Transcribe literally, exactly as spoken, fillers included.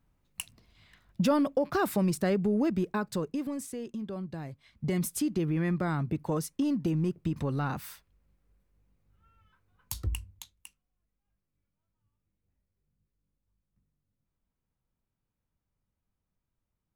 John Okafor Mister Ibu wey be actor even say he don die, dem still dey remember am because he dey make people laugh.